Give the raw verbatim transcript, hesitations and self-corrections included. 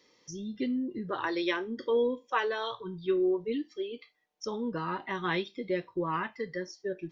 Siegen über Alejandro Falla und Jo Wilfried Tsonga erreichte der Kroate das Viertelfinale.